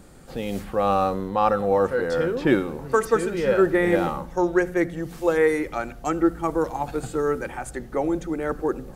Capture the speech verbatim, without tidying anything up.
Scene from Modern Warfare two. First-person shooter yeah. game, yeah. horrific. You play an undercover officer that has to go into an airport and